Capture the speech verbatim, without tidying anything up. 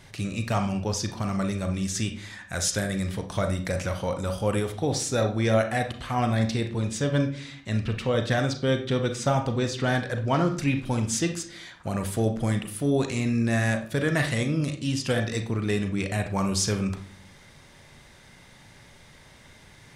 King Igama Nkosi Khona Malinga Mnisi uh, standing in for Khadi Katlehori. Of course, uh, we are at Power ninety-eight point seven in Pretoria, Johannesburg, Joburg South, the West Rand at one oh three point six, one oh four point four in uh, Vereeniging, East Rand, Ekurhuleni, we're at one oh seven.